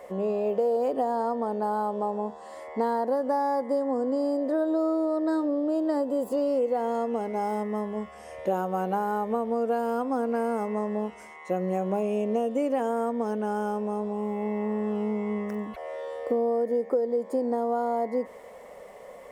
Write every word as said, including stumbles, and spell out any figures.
నీడే రామనామము నారదాది మునీంద్రులు నమ్మినది శ్రీరామనామము. రామనామము రామనామము రమ్యమైనది రామనామము. కోరి కొలిచిన వారి